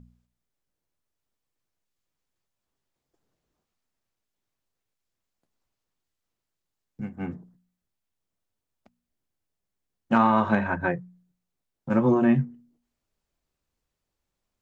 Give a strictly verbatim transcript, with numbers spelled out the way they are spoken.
うんうん。ああ、はいはいはい。なるほどね。